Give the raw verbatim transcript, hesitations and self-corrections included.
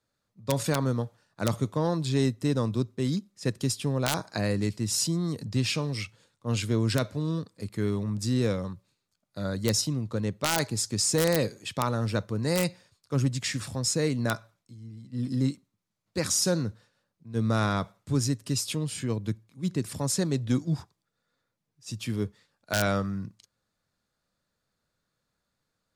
d'enfermement. Alors que quand j'ai été dans d'autres pays, cette question-là, elle était signe d'échange. Quand je vais au Japon et qu'on me dit euh, euh, « Yacine, on ne connaît pas, qu'est-ce que c'est ?» Je parle un japonais. Quand je lui dis que je suis français, il n'a, il, les personnes ne m'a posé de questions sur de, « Oui, tu es de français, mais de où ?» si tu veux. Euh,